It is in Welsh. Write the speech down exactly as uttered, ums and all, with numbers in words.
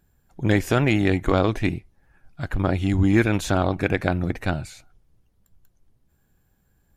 Wnaethon ni ei gweld hi, ac mae hi wir yn sâl gydag annwyd cas.